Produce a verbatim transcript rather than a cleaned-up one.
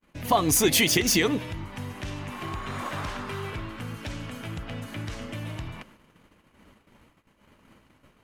放肆去前行。